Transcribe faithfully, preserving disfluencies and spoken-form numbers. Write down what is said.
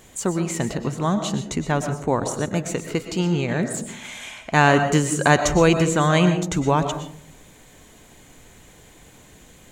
So recent. It was launched in two thousand four, so that makes it fifteen years. Uh, does a toy designed to watch